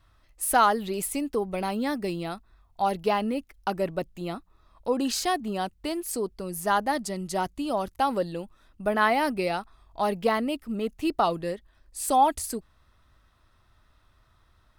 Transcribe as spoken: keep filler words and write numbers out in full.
ਸਾਲ ਰੇਸਿਨ ਤੋਂ ਬਣਾਈਆਂ ਗਈਆਂ ਆਰਗੈਨਿਕ ਅਗਰਬੱਤੀਆਂ, ਓਡੀਸ਼ਾ ਦੀਆਂ ਤਿੰਨ ਸੌ ਤੋਂ ਜ਼ਿਆਦਾ ਜਨਜਾਤੀ ਔਰਤਾਂ ਵੱਲੋਂ ਬਣਾਇਆ ਗਿਆ ਆਰਗੈਨਿਕ ਮੇਥੀ ਪਾਊਡਰ, ਸੌਂਠ ਸੁ